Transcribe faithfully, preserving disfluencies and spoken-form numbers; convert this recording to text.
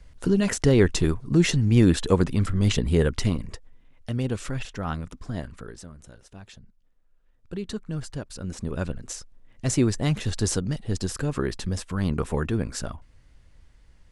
For the next day or two, Lucian mused over the information he had obtained, and made a fresh drawing of the plan for his own satisfaction. But he took no steps on this new evidence, as he was anxious to submit his discoveries to Miss Vrain before doing so.